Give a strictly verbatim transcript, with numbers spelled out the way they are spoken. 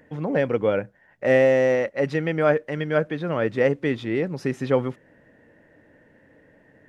Não lembro agora. É, é de M M O, MMORPG, não, é de R P G. Não sei se você já ouviu.